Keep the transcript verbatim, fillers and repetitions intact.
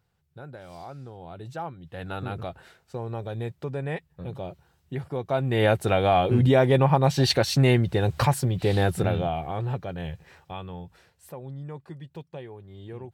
なんだよあんのあれじゃんみたいな、なんか、うん、そのなんかネットでね、うん、なんかよくわかんねえやつらが売り上げの話しかしねえみたいなカスみたいなやつらが、うん、あなんかねあのさ鬼の首取ったように喜